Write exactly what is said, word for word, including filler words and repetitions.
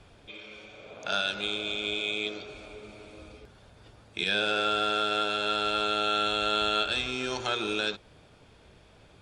آمين. يا أيها الذين